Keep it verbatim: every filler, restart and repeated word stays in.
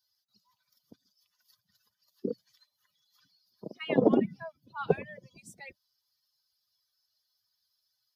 Hey, I'm Monica, part owner of the new skate